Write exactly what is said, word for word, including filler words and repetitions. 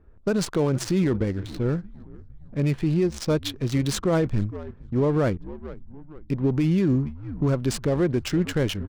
Let us go and see your beggar, sir. And if he is such as you describe him, you are right. It will be you who have discovered the true treasure.